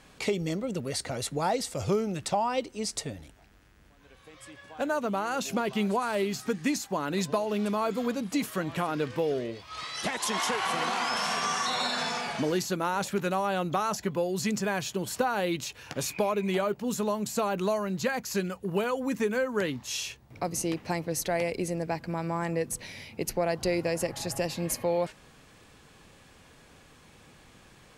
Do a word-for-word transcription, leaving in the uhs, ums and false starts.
key member of the West Coast Waves for whom the tide is turning. Another Marsh making waves, but this one is bowling them over with a different kind of ball. Catch and shoot for Marsh. Melissa Marsh with an eye on basketball's international stage. A spot in the Opals alongside Lauren Jackson, well within her reach. Obviously, playing for Australia is in the back of my mind. It's, it's what I do those extra sessions for.